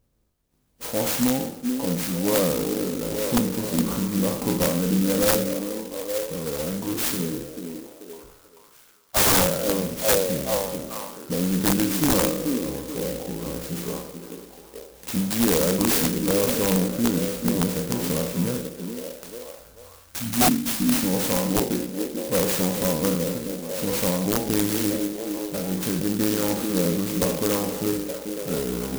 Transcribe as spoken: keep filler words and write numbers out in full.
Franchement, quand tu vois euh, la faute qui a été prise de Marco par Malignana, euh, à gauche, euh, euh, bah, il était dessus, là, c'est quoi. Tu te dis, euh, à gauche, il n'était pas encore non plus, mais on s'appelle sur la finale. Tu te dis, ils vont faire un gros P S G, ouais, ils vont faire, ouais, ils vont faire un gros P S G, avec Dembélé en feu, à gauche, Barcola en feu, euh,